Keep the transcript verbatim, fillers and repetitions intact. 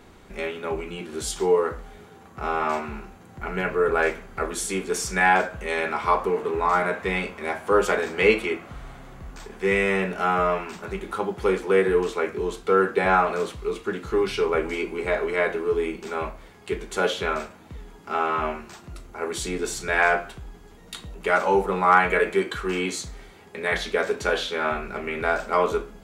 and you know we needed to score. Um, I remember like I received a snap and I hopped over the line, I think, and at first I didn't make it. Then um, I think a couple plays later, it was like it was third down. It was it was pretty crucial. Like we we had we had to really you know get the touchdown. Um, I received a snap, got over the line, got a good crease, and actually got the touchdown. I mean that that was a